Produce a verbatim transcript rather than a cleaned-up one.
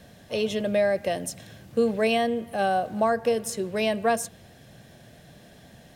Asian Americans who ran uh, markets, who ran restaurants.